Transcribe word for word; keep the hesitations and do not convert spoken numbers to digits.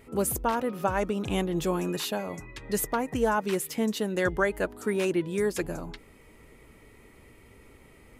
was spotted vibing and enjoying the show, despite the obvious tension their breakup created years ago.